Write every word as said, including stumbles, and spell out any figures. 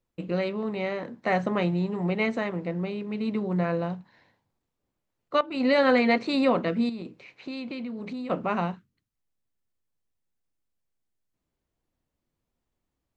อะไรพวกเนี้ยแต่สมัยนี้หนูไม่แน่ใจเหมือนกันไม่ไม่ได้ดูนานแล้วก็มีเรื่องอะไรนะที่หยดอะพี่พี่ได้ดูที่หยดป่ะคะ